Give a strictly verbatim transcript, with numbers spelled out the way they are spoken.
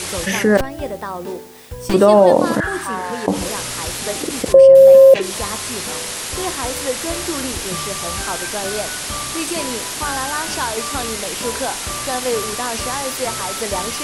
走上专业的道路。学习绘画不仅可以培养孩子的艺术审美，增加技能，对孩子的专注力也是很好的锻炼。推荐你画啦啦少儿创意美术课，专为五到十二岁孩子量身